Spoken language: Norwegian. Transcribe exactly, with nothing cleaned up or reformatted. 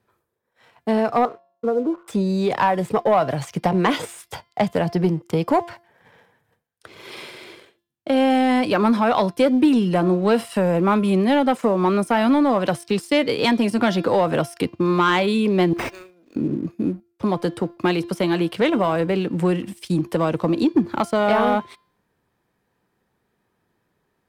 Uh, og hva vil du si er det som har overrasket deg mest etter at du begynte i Coop? Eh, ja, man har jo alltid et bilde av noe før man begynner, og da får man seg jo noen overraskelser. En ting som kanskje ikke overrasket meg, men på en måte tok meg litt på senga likevel, var jo vel hvor fint det var å komme inn. Altså... Ja.